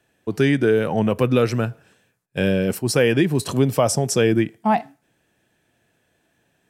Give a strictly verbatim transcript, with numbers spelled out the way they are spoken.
côté de on n'a pas de logement. Il euh, faut s'aider, il faut se trouver une façon de s'aider. Ouais.